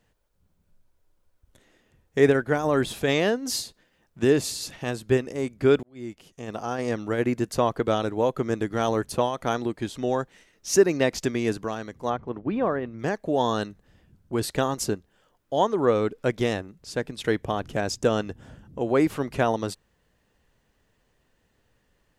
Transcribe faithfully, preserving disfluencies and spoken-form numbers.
Hey there, Growlers fans. This has been a good week, and I am ready to talk about it. Welcome into Growler Talk. I'm Lucas Moore. Sitting next to me is Brian McLaughlin. We are in Mequon, Wisconsin, on the road again. Second straight podcast done away from Kalamazoo.